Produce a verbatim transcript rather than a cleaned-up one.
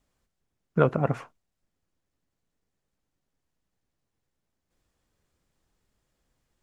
لو تعرفه.